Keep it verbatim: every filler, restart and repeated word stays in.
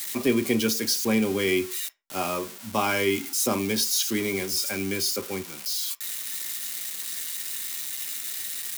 something we can just explain away uh, by some missed screening and, and missed appointments.